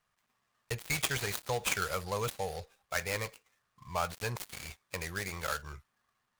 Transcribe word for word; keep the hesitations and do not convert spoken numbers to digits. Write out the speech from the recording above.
It features a sculpture of Lois Hole by Danik Mozdzenski and a reading garden.